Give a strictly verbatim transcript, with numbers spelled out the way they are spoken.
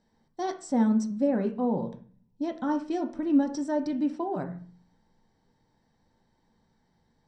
That sounds very old, yet I feel pretty much as I did before.